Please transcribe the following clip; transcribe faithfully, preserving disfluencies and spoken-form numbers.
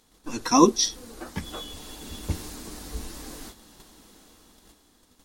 A couch?